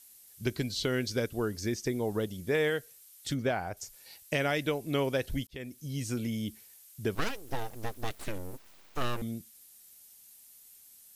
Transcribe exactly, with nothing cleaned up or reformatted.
the concerns that were existing already there to that. And I don't know that we can easily divide the, the, the two. Um,